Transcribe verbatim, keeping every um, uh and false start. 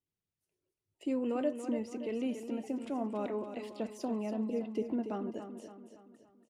Fjolårets musiker lyste med sin frånvaro efter att sångaren brutit med bandet.